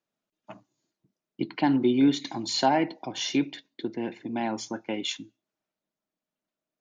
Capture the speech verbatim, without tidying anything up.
It can be used on site or shipped to the female's location.